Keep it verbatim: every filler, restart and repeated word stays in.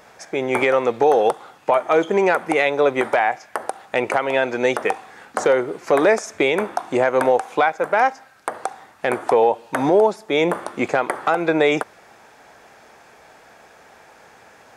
spin you get on the ball by opening up the angle of your bat and coming underneath it. So for less spin, you have a more flatter bat, and for more spin, you come underneath